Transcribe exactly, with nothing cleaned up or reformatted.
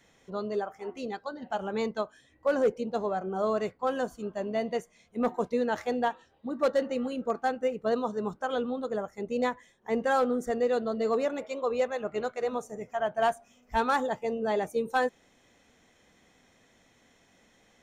donde la Argentina, con el Parlamento, con los distintos gobernadores, con los intendentes, hemos construido una agenda muy potente y muy importante y podemos demostrarle al mundo que la Argentina ha entrado en un sendero en donde gobierne quien gobierne, lo que no queremos es dejar atrás jamás la agenda de las infancias.